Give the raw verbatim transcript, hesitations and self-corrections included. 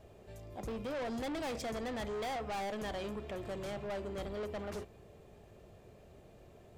അപ്പോൾ ഇത് ഒന്നെന്നെ കഴിച്ചാൽ തന്നെ നല്ല വയറ് നിറയും കുട്ടികൾക്ക് തന്നെ. അപ്പോൾ വൈകുന്നേരങ്ങളിലൊക്കെ നമ്മൾ